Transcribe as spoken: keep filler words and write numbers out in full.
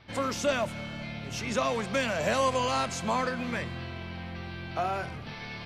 for herself, and she's always been a hell of a lot smarter than me. Uh,